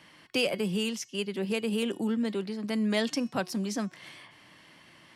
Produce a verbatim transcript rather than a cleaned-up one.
det er det hele skete. Det var her, det hele ulmede. Det var ligesom den melting pot, som ligesom